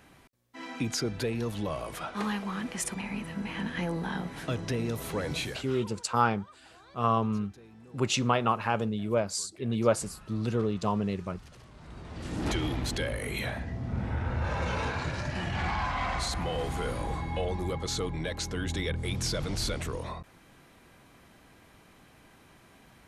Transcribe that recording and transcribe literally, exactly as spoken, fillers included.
It's a day of love. All I want is to marry the man I love. A day of friendship. Periods of time, um, which you might not have in the U S. In the U S, it's literally dominated by Doomsday. Smallville. All new episode next Thursday at eight, seven Central.